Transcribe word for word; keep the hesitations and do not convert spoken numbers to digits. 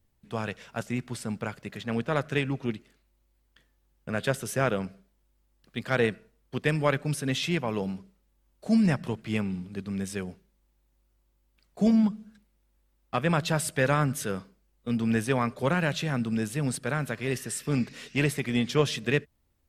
a trebui pusă în practică. Și ne-am uitat la trei lucruri în această seară prin care putem oarecum să ne și evaluăm cum ne apropiem de Dumnezeu. Cum avem acea speranță în Dumnezeu, ancorarea aceea în Dumnezeu, în speranța că El este sfânt, El este credincios și drept,